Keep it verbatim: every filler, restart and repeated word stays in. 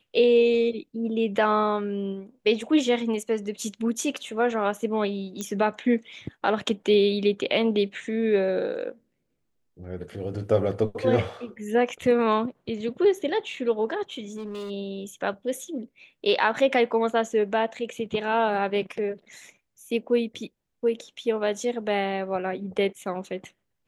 Et il est dans... Ben, du coup, il gère une espèce de petite boutique, tu vois, genre, c'est bon, il, il se bat plus, alors qu'il était, il était un des plus... euh, Ouais, le plus redoutable à Tokyo. Ouais, exactement. Et du coup, c'est là, tu le regardes, tu dis, mais c'est pas possible. Et après, quand il commence à se battre, et cetera, avec euh, ses coépi- coéquipiers, on va dire, ben voilà, il dead ça, en fait.